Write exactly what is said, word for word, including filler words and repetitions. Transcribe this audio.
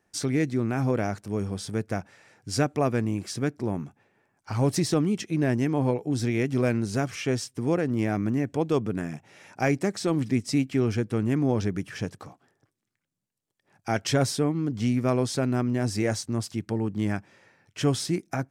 sliedil na horách tvojho sveta, zaplavených svetlom. A hoci som nič iné nemohol uzrieť, len zavše stvorenia mne podobné, aj tak som vždy cítil, že to nemôže byť všetko. A časom dívalo sa na mňa z jasnosti poludnia, čosi